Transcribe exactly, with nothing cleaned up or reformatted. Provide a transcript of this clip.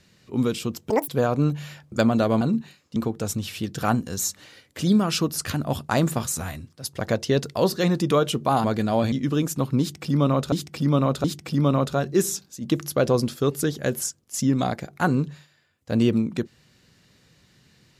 Umweltschutz benutzt werden, wenn man da aber mal guckt, dass nicht viel dran ist. Klimaschutz kann auch einfach sein. Das plakatiert ausgerechnet die Deutsche Bahn, aber genauer, die übrigens noch nicht klimaneutral, nicht klimaneutral, nicht klimaneutral ist. Sie gibt zwanzig vierzig als Zielmarke an. Daneben gibt